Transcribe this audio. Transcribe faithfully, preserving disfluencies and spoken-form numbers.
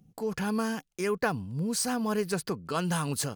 कोठामा एउटा मुसा मरेजस्तो गन्ध आउँछ।